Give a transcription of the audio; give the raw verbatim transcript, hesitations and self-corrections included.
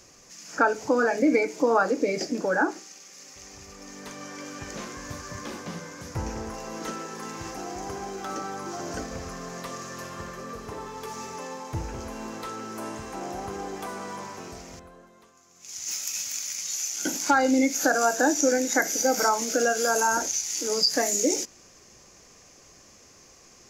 కలుపుకోవాలండి, వేపుకోవాలి పేస్ట్ని కూడా. ఫైవ్ మినిట్స్ తర్వాత చూడండి చక్కగా బ్రౌన్ కలర్లో అలా రోస్ట్ అయింది.